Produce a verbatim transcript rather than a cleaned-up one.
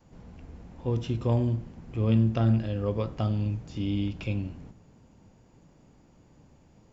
Ho Chee Kong Joel Tan and Robert Tan Jee Keng